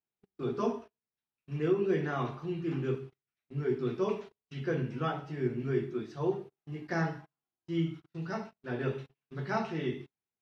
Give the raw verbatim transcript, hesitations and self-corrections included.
tuổi tốt. Nếu người nào không tìm được người tuổi tốt, chỉ cần loại trừ người tuổi xấu như can, chi, xung khắc là được. Mặt khác thì